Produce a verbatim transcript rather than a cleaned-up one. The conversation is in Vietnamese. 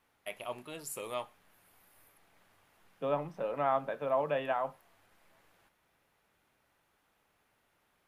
Thì ông có sướng không? Tôi không sướng đâu, tại tôi đâu có đi đâu.